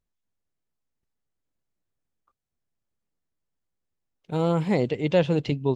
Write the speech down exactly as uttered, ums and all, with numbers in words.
আহ হ্যাঁ, এটা এটা আসলে ঠিক বলছো।